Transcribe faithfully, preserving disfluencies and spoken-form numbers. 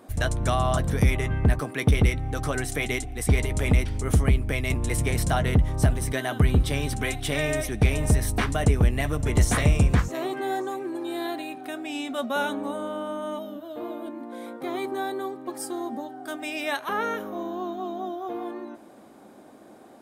that God created, not complicated, the colors faded, let's get it painted, refrain painting, let's get started. Something's gonna bring change, break chains, regain system, but it will never be the same. Kahit na anong mangyari kami babangon, kahit na anong pagsubok kami aahon.